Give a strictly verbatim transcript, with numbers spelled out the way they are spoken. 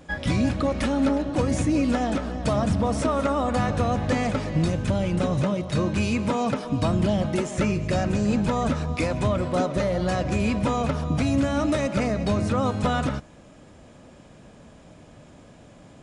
কি কথা মোক কৈছিলা পাঁচ বছৰৰ আগতে নেপাই নহয় ঠগিব বাংলাদেশী কানিব কেবৰ বাবে লাগিব বিনা মেঘে বজ্ৰপাত